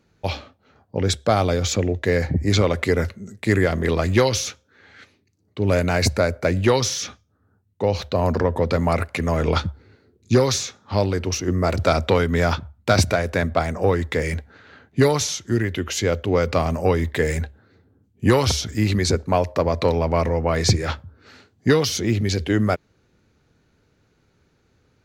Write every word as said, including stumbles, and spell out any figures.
olisi päällä, jossa lukee isoilla kirjaimilla, jos tulee näistä, että jos kohta on rokotemarkkinoilla, jos hallitus ymmärtää toimia tästä eteenpäin oikein, jos yrityksiä tuetaan oikein, jos ihmiset malttavat olla varovaisia, jos ihmiset ymmärtävät